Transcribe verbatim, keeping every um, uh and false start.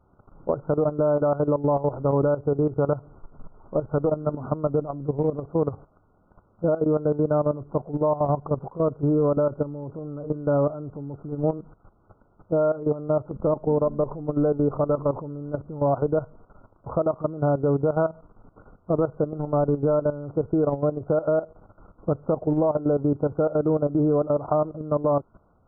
وأشهد أن لا إله إلا الله وحده لا شريك له وأشهد أن محمدا عبده ورسوله يا أيها الذين آمنوا اتقوا الله حق تقاته ولا تموتن إلا وأنتم مسلمون يا أيها الناس اتقوا ربكم الذي خلقكم من نفس واحدة وخلق منها زوجها وبث منهما رجالا كثيرا ونساء واتقوا الله الذي تساءلون به والأرحام إن الله